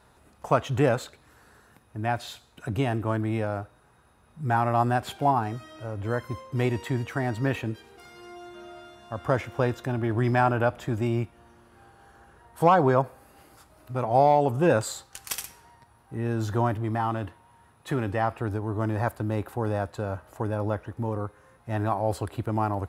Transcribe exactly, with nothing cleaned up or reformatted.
clutch disc, and that's again going to be uh, mounted on that spline, uh, directly mated to the transmission. Our pressure plate's going to be remounted up to the flywheel, but all of this is going to be mounted to an adapter that we're going to have to make for that uh, for that electric motor, and also keep in mind all the